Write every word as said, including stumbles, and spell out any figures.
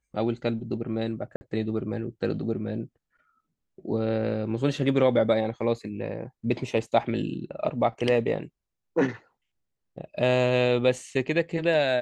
اول كلب دوبرمان، بعد كده التاني دوبرمان والتالت دوبرمان. وما اظنش هجيب رابع بقى يعني، خلاص البيت مش هيستحمل اربع كلاب يعني. آه بس كده كده